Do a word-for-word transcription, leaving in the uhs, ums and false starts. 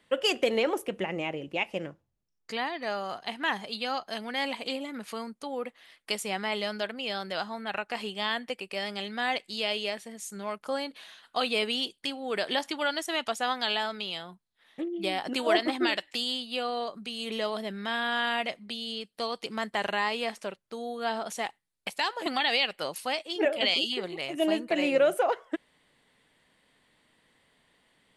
Creo que tenemos que planear el viaje, ¿no? Claro, es más, y yo en una de las islas me fue a un tour que se llama El León Dormido, donde vas a una roca gigante que queda en el mar y ahí haces snorkeling. Oye, vi tiburón, los tiburones se me pasaban al lado mío. Ya, No. tiburones martillo, vi lobos de mar, vi todo, ti- mantarrayas, tortugas, o sea, estábamos en mar abierto, fue Pero increíble, eso no fue es increíble. peligroso.